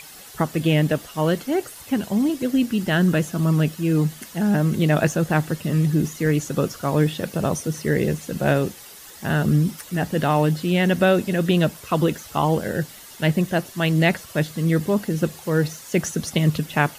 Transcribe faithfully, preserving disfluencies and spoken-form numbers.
propaganda politics can only really be done by someone like you, um, you know, a South African who's serious about scholarship, but also serious about um, methodology and about, you know, being a public scholar. And I think that's my next question. Your book is, of course, six substantive chapters